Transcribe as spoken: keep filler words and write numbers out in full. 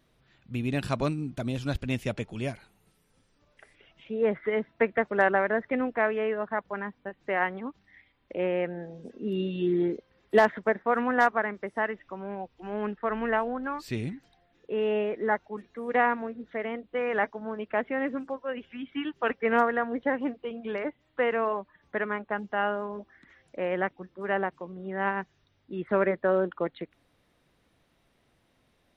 vivir en Japón también es una experiencia peculiar. Sí, es espectacular. La verdad es que nunca había ido a Japón hasta este año. Eh, y la superfórmula, para empezar, es como, como un Fórmula uno. Sí. Eh, la cultura muy diferente, la comunicación es un poco difícil porque no habla mucha gente inglés, pero, pero me ha encantado eh, la cultura, la comida y sobre todo el coche.